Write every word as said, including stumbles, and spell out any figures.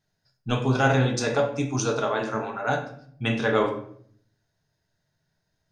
No podrà realitzar cap tipus de treball remunerat mentre gaudeixi